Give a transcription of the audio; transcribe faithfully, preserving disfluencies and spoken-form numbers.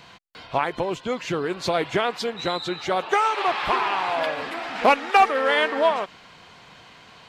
High post Dukeshire, inside Johnson. Johnson shot, go to the foul! Another and one.